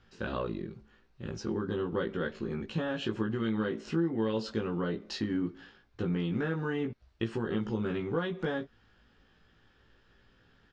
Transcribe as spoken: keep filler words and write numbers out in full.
value. And so we're going to write directly in the cache. If we're doing write through, we're also going to write to the main memory. If we're implementing write back,